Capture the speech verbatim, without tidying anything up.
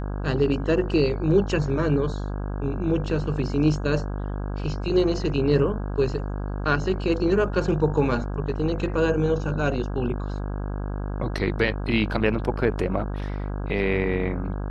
al evitar que muchas manos, m- muchas oficinistas gestionen ese dinero, pues hace que el dinero alcance un poco más, porque tienen que pagar menos salarios públicos. Ok, ve, y cambiando un poco de tema, eh,